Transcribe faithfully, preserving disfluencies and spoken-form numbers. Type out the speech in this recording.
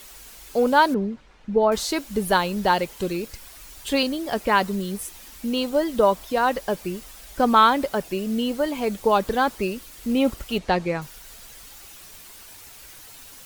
ਉਨ੍ਹਾਂ ਨੂੰ ਵਾਰਸ਼ਿਪ design directorate, training academies, naval dockyard ਅਤੇ ਕਮਾਂਡ ਅਤੇ ਨੇਵਲ ਹੈੱਡਕੁਆਰਟਰਾਂ ਤੇ ਨਿਯੁਕਤ ਕੀਤਾ ਗਿਆ।